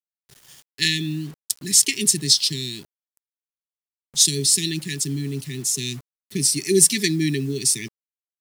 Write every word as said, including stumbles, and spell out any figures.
Um, let's get into this chart. So sun in Cancer, moon in Cancer, because it was giving moon and water sign.